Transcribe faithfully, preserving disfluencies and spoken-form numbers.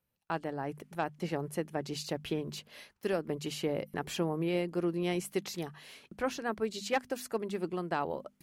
Adelaide dwa tysiące dwudziesty piąty, który odbędzie się na przełomie grudnia i stycznia. Proszę nam powiedzieć, jak to wszystko będzie wyglądało.